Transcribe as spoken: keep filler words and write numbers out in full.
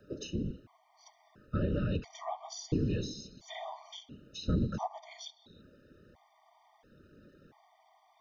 I like drama, serious films, some comedies.